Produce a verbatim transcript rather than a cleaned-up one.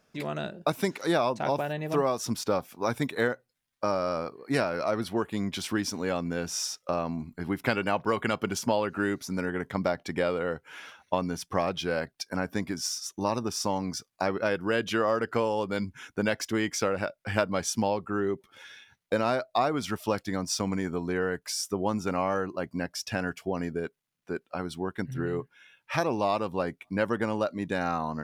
Do you want to? I think yeah. I'll, talk I'll about any of throw them? out some stuff. I think. Uh, yeah, I was working just recently on this. Um, we've kind of now broken up into smaller groups, and then are going to come back together on this project. And I think it's a lot of the songs. I, I had read your article, and then the next week started ha- had my small group, and I I was reflecting on so many of the lyrics. The ones in our like next ten or twenty that that I was working through mm-hmm. had a lot of like "never gonna let me down," or